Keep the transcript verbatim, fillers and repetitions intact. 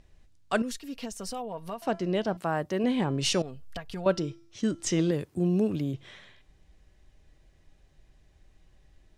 Og nu skal vi kaste os over, hvorfor det netop var denne her mission, der gjorde det hidtil umulige.